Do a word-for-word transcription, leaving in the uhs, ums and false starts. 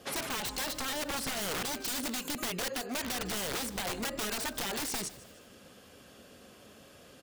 इसे fastest Hayabusa है। ये चीज विकिपीडिया तक में दर्ज है। इस बाइक में तेरह सौ चालीस